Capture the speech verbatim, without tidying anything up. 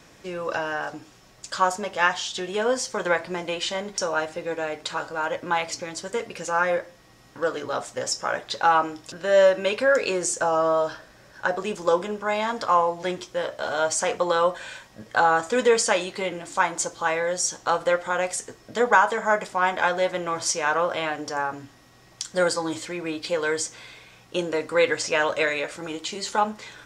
to um, Cosmic Ash Studios for the recommendation, so I figured I'd talk about it, my experience with it, because I really love this product. Um, the maker is, uh, I believe, Logan brand. I'll link the uh, site below. Uh, through their site you can find suppliers of their products. They're rather hard to find. I live in North Seattle, and um, there was only three retailers in the greater Seattle area for me to choose from.